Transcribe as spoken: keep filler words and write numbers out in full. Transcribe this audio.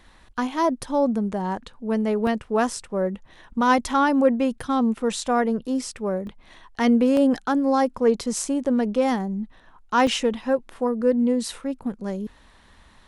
I had told them that, when they went westward, my time would be come for starting eastward, and being unlikely to see them again, I should hope for good news frequently.